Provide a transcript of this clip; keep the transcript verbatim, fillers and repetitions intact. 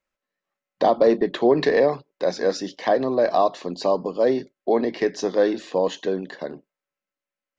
Dabei betonte er, dass er sich keinerlei Art von Zauberei ohne Ketzerei vorstellen kann.